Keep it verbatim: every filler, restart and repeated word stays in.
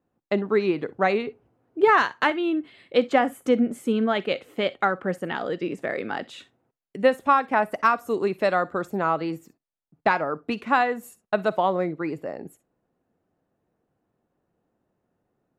and read, right? Yeah, I mean, it just didn't seem like it fit our personalities very much. This podcast absolutely fit our personalities better because of the following reasons.